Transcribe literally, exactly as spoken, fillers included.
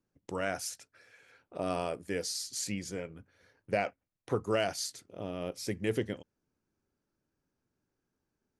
breast uh, this season that progressed uh, significantly.